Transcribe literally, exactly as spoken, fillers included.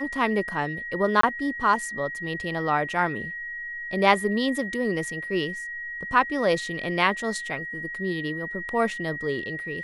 time to come, it will not be possible to maintain a large army. And as the means of doing this increase, the population and natural strength of the community will proportionably increase.